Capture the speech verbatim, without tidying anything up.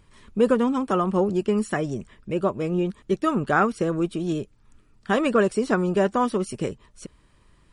美國總統特朗普已經誓言，美國永遠亦都唔搞社會主義。喺美國歷史上面嘅多數時期，